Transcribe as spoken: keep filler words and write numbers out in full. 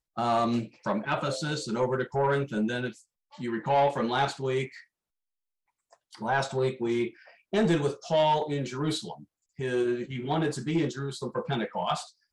um, from Ephesus and over to Corinth. And then if you recall from last week, last week we ended with Paul in Jerusalem. His, he wanted to be in Jerusalem for Pentecost,